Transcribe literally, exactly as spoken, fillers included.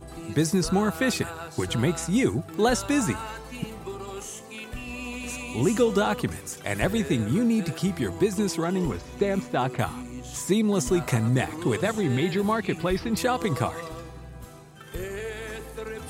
Business more efficient, which makes you less busy. Legal documents and everything you need to keep your business running with Stamps dot com. Seamlessly connect with every major marketplace and shopping cart.